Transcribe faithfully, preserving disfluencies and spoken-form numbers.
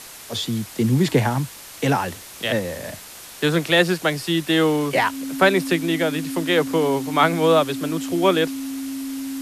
og sige, det er nu, vi skal have ham, eller aldrig. Ja. Øh, det er jo sådan klassisk, man kan sige, det er jo ja. forhandlingsteknikker, de fungerer på, på mange måder, hvis man nu truer lidt,